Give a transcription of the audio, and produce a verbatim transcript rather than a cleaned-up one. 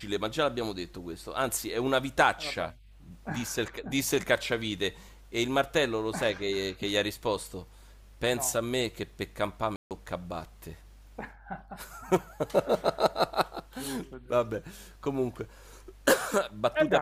ma già l'abbiamo detto questo. Anzi, è una vitaccia, disse il, disse il cacciavite. E il martello lo sai che, che gli ha risposto? Pensa no. a me che per campame tocca batte. Vabbè, comunque battuta